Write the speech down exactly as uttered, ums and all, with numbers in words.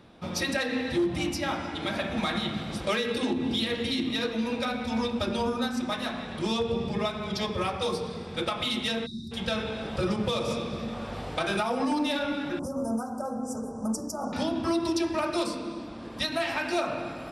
现在有地价，你们还不满意？ Oleh itu P M P dia umumkan turun penurunan sebanyak dua perpuluhan tujuh peratus, tetapi dia kita terlupa pada dahulunya dia menaikkan mencecah dua puluh tujuh peratus, dia naik harga.